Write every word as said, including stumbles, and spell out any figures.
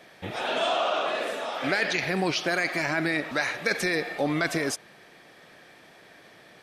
وجه مشترک همه وحدت امت